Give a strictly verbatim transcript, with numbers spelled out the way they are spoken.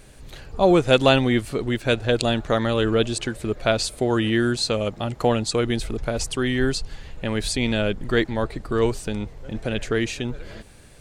Oh, with Headline, we've we've had Headline primarily registered for the past four years uh, on corn and soybeans for the past three years, and we've seen a uh, great market growth and, and penetration.